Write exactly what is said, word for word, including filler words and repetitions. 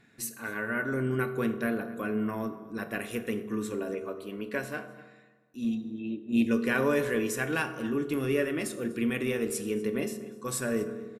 es agarrarlo en una cuenta, la cual no, la tarjeta incluso la dejo aquí en mi casa. Y, y lo que hago es revisarla el último día de mes o el primer día del siguiente mes, cosa de